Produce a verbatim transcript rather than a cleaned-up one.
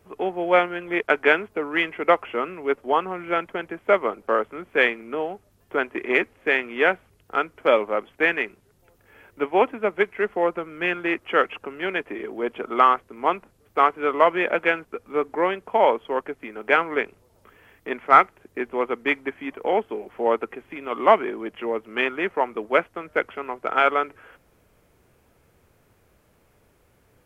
was overwhelmingly against the reintroduction, with one hundred twenty-seven persons saying no, twenty-eight saying yes, and twelve abstaining. The vote is a victory for the mainly church community, which last month started a lobby against the growing calls for casino gambling. In fact, it was a big defeat also for the casino lobby, which was mainly from the western section of the island